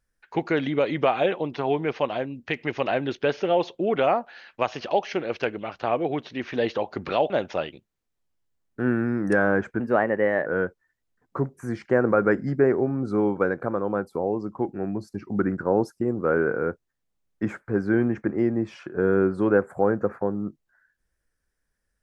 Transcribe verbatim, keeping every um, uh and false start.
Gucke lieber überall und hol mir von einem, pick mir von einem das Beste raus. Oder, was ich auch schon öfter gemacht habe, holst du dir vielleicht auch Gebrauchsanzeigen. Mm, ja, ich bin so einer, der äh, guckt sich gerne mal bei eBay um, so, weil dann kann man auch mal zu Hause gucken und muss nicht unbedingt rausgehen, weil äh, ich persönlich bin eh nicht äh, so der Freund davon,